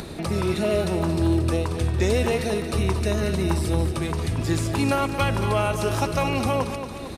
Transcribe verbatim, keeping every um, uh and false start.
तेरे घर की दहलीज़ों पे जिसकी ना परवाज़ खत्म हो